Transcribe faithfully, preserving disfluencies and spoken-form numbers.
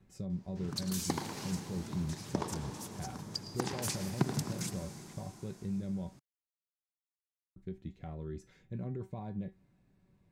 some other energy and protein supplements have. Those also have one hundred percent dark chocolate in them, while fifty calories and under five net